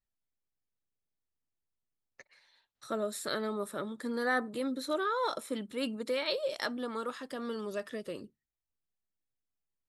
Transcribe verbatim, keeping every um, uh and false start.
خلاص انا موافقة، ممكن نلعب جيم بسرعة في البريك بتاعي قبل ما اروح اكمل مذاكرة تاني.